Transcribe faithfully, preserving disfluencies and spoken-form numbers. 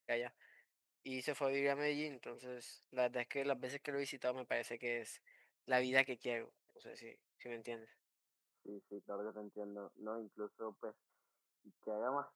de allá. Y se fue a vivir a Medellín, entonces la verdad es que las veces que lo he visitado me parece que es la vida que quiero. No sé si, si me entiendes. Sí, sí, claro que te entiendo. No, incluso pues que haya más